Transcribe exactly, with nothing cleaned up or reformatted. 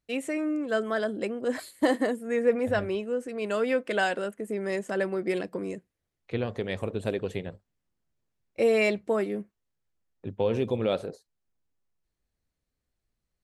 Dicen las malas lenguas, dicen mis Ajá. amigos y mi novio que la verdad es que sí me sale muy bien la comida. ¿Qué es lo que mejor te sale cocinar? El pollo. ¿El pollo y cómo lo haces?